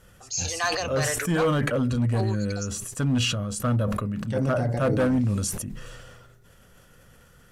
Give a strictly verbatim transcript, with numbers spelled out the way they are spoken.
ሲናገር በረዶ እስቲ የሆነ ቀልድ ነገር እስቲ ትንሽ ስታንድ አፕ ኮሜዲ ታዳሚ ነው እስቲ